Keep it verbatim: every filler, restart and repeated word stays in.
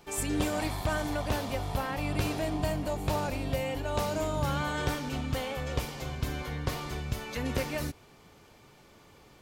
Signori fanno grandi affari rivendendo fuori le loro anime. Gente che